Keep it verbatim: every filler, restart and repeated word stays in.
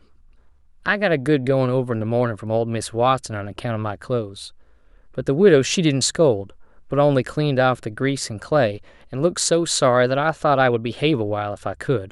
I got a good going over in the morning from old Miss Watson on account of my clothes. But the widow, she didn't scold, but only cleaned off the grease and clay, and looked so sorry that I thought I would behave a while if I could.